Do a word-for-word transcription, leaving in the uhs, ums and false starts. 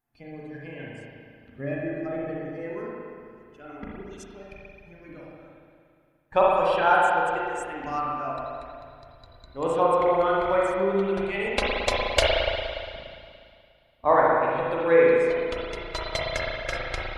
Can with your hands. Grab your pipe and your hammer. John, move this quick. Here we go. Couple of shots. Let's get this thing bottomed out. Notice how it's going on quite smooth in the beginning? Alright, we hit the raise.